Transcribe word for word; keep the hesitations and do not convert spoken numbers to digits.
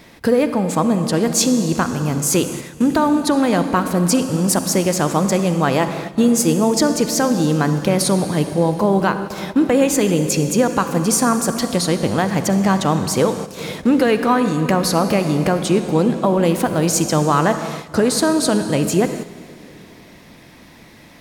佢哋一共訪問咗一千二百名人士，咁當中咧有百分之五十四嘅受訪者認為啊，現時澳洲接收移民嘅數目係過高㗎。咁比起四年前只有百分之三十七嘅水平咧，係增加咗唔少。咁據該研究所嘅研究主管奧利弗女士就話咧，佢相信嚟自一